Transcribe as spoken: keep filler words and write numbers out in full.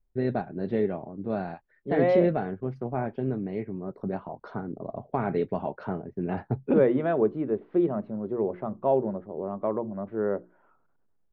T V 版的这种，对，但是 T V 因为版说实话真的没什么特别好看的了，画的也不好看了，现在。对，因为我记得非常清楚，就是我上高中的时候，我上高中可能是